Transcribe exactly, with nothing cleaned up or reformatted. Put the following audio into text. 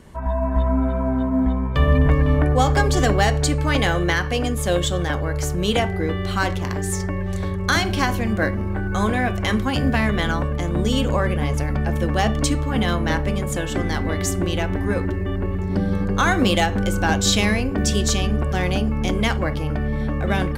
Welcome to the Web two point oh Mapping and Social Networks Meetup Group podcast. I'm Catherine Burton, owner of Endpoint Environmental and lead organizer of the Web two point oh Mapping and Social Networks Meetup Group. Our meetup is about sharing, teaching, learning, and networking around